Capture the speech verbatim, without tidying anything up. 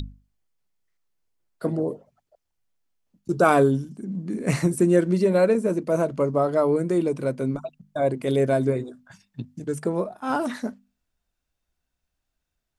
Como total, el señor millonario se hace pasar por vagabundo y lo tratan mal, a ver que él era el dueño. Y no es como, ah,